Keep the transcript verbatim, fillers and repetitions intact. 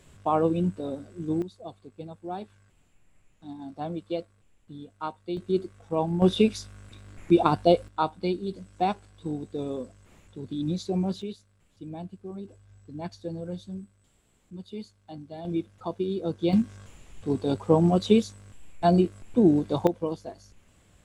following the rules of the gain of life. Uh, then we get the updated Chrome matrix. We update update it back to the to the initial matrix semantically, the next generation matrix, and then we copy it again to the Chrome matrix, and we do the whole process.